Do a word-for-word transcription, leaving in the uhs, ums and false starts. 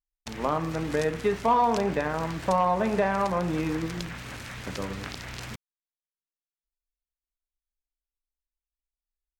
London Bridge is falling down, falling down on you. That's over.